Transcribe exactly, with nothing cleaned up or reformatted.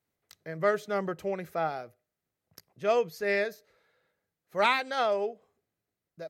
in verse number twenty-five. Job says, "For I know that